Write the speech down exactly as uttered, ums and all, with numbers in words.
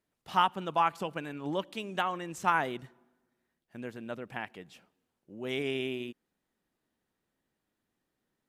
popping the box open and looking down inside, and there's another package. Way